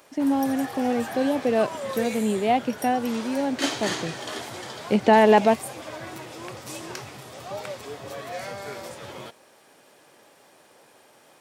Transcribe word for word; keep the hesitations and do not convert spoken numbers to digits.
Sí, más o menos como la historia, pero yo no tenía idea que estaba dividido en tres partes. Está la parte...